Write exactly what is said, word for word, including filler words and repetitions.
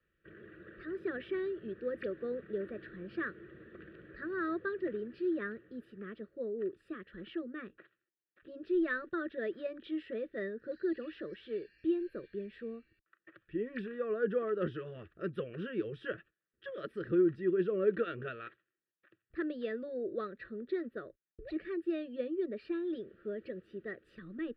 唐小山与多九公留在船上，唐敖帮着林之阳一起拿着货物下船售卖。林之阳抱着胭脂水粉和各种首饰，边走边说：“平时要来这儿的时候，总是有事，这次可有机会上来看看了。”他们沿路往城镇走，只看见远远的山岭和整齐的荞麦